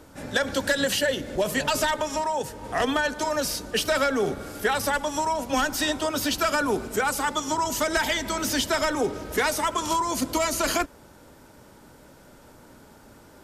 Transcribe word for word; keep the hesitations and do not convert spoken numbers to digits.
لم تكلف شيء، وفي أصعب الظروف عمال تونس اشتغلوا، في أصعب الظروف مهندسين تونس اشتغلوا، في أصعب الظروف فلاحين تونس اشتغلوا، في أصعب الظروف التوانسة خدموا.